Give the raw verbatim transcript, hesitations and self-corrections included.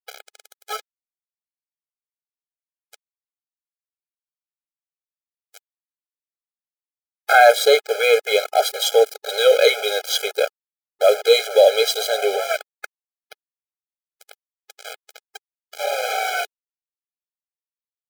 A F C probeerde via een afstandsschot de nul-een binnen te schieten, maar ook deze bal miste zijn doel.